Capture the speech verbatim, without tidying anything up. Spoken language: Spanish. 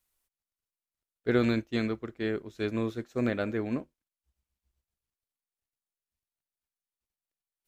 Pero no entiendo por qué ustedes no se exoneran de uno.